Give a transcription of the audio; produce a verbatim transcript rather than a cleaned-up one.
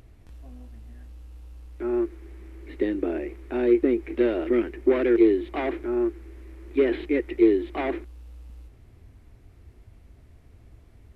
Uh, stand by. I think the front water is off. Uh, yes, it is off.